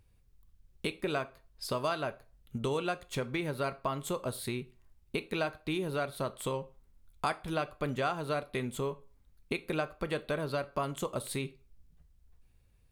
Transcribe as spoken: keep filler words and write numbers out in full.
ਇੱਕ ਲੱਖ, ਸਵਾ ਲੱਖ, ਦੋ ਲੱਖ ਛੱਬੀ ਹਜ਼ਾਰ ਪੰਜ ਸੌ ਅੱਸੀ, ਇੱਕ ਲੱਖ ਤੀਹ ਹਜ਼ਾਰ ਸੱਤ ਸੌ, ਅੱਠ ਲੱਖ ਪੰਜਾਹ ਹਜ਼ਾਰ ਤਿੰਨ ਸੌ, ਇੱਕ ਲੱਖ ਪਝੱਤਰ ਹਜ਼ਾਰ ਪੰਜ ਸੌ ਅੱਸੀ।